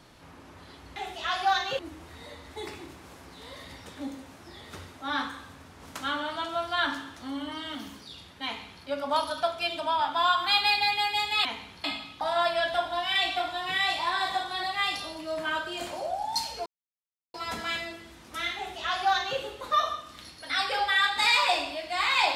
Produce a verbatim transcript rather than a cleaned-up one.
เอาโยนนี่มามามามามามาอืมไหนโยนกระบอกจะตกกินกระบอกบอกแน่แน่แน่แน่แน่แน่เออโยนตกยังไงตกยังไงเออตกยังไงอู้โยนมาตีนอู้โยนมามันมันให้เอาโยนนี่สุดท้องมันเอาโยนมาเต้ยังไง